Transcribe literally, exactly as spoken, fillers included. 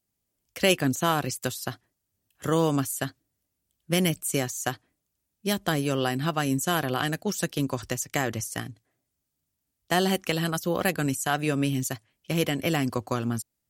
Kreikan saaristossa, Roomassa, Venetsiassa ja tai jollain Havaijin saarella aina kussakin kohteessa käydessään. Tällä hetkellä hän asuu Oregonissa aviomiehensä ja heidän eläinkokoelmansa